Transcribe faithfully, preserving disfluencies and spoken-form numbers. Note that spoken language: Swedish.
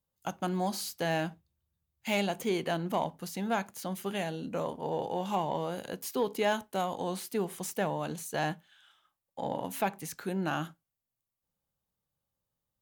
att man måste hela tiden vara på sin vakt som förälder och, och ha ett stort hjärta och stor förståelse och faktiskt kunna